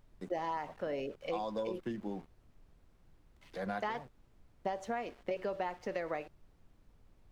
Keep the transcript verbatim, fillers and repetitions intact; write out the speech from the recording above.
Exactly. All it, those it, people, they're not that, there. That's right. They go back to their regular